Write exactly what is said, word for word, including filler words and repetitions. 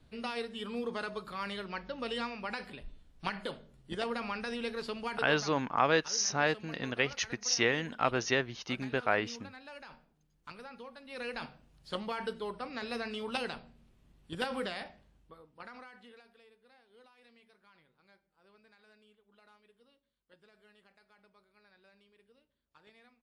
இரண்டாயிரத்தி இருநூறு பரப்பு காணிகள் மட்டும் வலிகாமம் வடக்குல மட்டும். Also um Arbeitszeiten in recht speziellen, aber sehr wichtigen Bereichen.